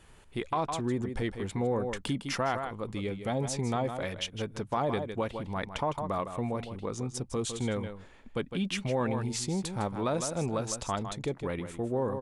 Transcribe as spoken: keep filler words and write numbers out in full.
He ought to read the papers more to keep track of the advancing knife edge that divided what he might talk about from what he wasn't supposed to know. But each morning he seemed to have less and less time to get ready for work.